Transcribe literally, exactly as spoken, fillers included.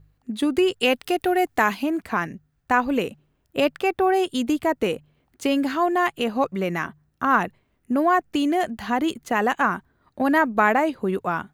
ᱡᱩᱫᱤ ᱮᱴᱠᱮᱴᱚᱲᱮ ᱛᱟᱦᱮᱸᱱ ᱠᱷᱟᱱ, ᱛᱟᱦᱞᱮ ᱮᱴᱠᱮᱴᱚᱲᱮ ᱤᱫᱤᱠᱟᱛᱮ ᱪᱮᱸᱜᱷᱟᱣᱱᱟ ᱮᱦᱚᱵ ᱞᱮᱱᱟ ᱟᱨ ᱱᱚᱣᱟ ᱛᱤᱱᱟᱹᱜ ᱫᱷᱟᱹᱨᱤᱡ ᱪᱟᱞᱟᱜᱼᱟ ᱚᱱᱟ ᱵᱟᱰᱟᱭ ᱦᱳᱭᱳᱜᱼᱟ ᱾